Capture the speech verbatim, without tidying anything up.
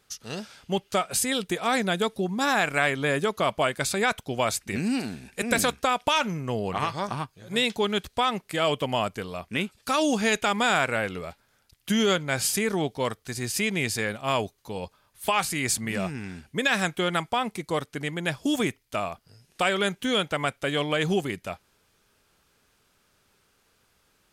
Mm? Mutta silti aina joku määräilee joka paikassa jatkuvasti, mm, että mm. se ottaa pannuun, aha, aha. niin kuin nyt pankkiautomaatilla. Niin? Kauheeta määräilyä. Työnnä sirukorttisi siniseen aukkoon. Fasismia. Mm. Minähän työnnän pankkikorttini minne huvittaa. Tai olen työntämättä, jolla ei huvita.